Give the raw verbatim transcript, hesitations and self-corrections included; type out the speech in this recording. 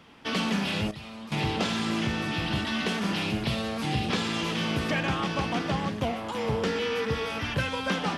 Get up on my dog, oh, never, never.